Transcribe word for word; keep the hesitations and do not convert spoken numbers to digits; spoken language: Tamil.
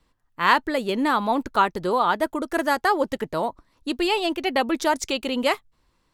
ஆப்ல என்ன அமௌண்ட் காட்டுதோ அத குடுக்கறதா தான் ஒத்துக்கிட்டோம். இப்ப ஏன் என்கிட்ட டபுள் சார்ஜ் கேக்குறீங்க?